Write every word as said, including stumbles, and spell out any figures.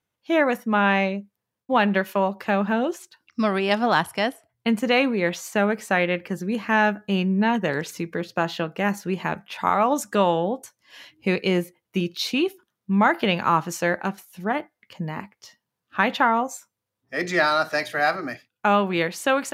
here with my wonderful co-host, Maria Velasquez. And today we are so excited because we have another super special guest. We have Charles Gold, who is the Chief Marketing Officer of ThreatConnect. Hi, Charles. Hey, Gianna. Thanks for having me. Oh, we are so excited.